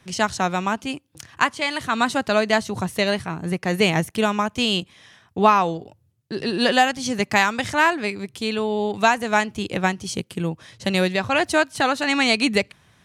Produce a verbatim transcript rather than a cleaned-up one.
פגישה עכשיו, ואמרתי, עד שאין לך משהו, אתה לא יודע שהוא חסר לך, זה כזה. אז כאילו אמרתי, וואו, לא ידעתי שזה קיים בכלל, וכאילו, ואז הבנתי, הבנתי שכאילו, שאני עובד, ויכול להיות שעוד שלוש שנים אני אגיד, זה